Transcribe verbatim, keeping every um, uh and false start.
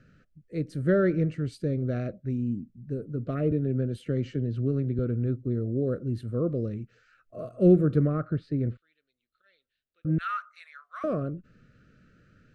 it's very interesting that the, the, the Biden administration is willing to go to nuclear war, at least verbally, uh, over democracy and freedom in Ukraine, but not in Iran.